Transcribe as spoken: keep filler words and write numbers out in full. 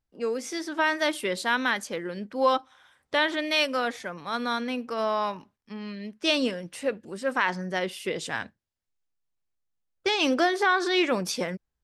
游戏是发生在雪山嘛，且人多，但是那个什么呢？那个嗯，电影却不是发生在雪山，电影更像是一种前。